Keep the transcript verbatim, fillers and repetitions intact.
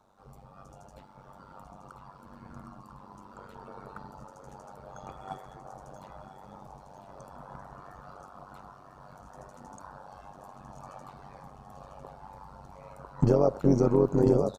जब आपकी ज़रूरत नहीं हो आप